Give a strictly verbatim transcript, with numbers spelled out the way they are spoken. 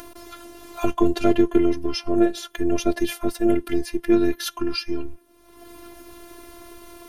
al contrario que los bosones que no satisfacen el principio de exclusión.